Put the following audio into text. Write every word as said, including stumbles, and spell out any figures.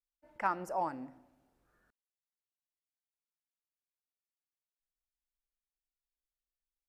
comes on.